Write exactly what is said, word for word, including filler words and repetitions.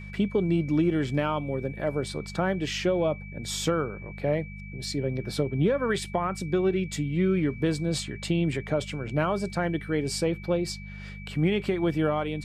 People need leaders now more than ever, so it's time to show up and serve, okay? Let me see if I can get this open. You have a responsibility to you, your business, your teams, your customers. Now is the time to create a safe place, communicate with your audience,